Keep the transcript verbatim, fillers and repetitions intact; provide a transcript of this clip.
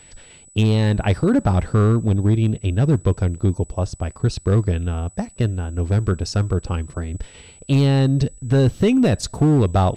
And I heard about her when reading another book on Google Plus by Chris Brogan uh, back in uh, November, December timeframe. And the thing that's cool about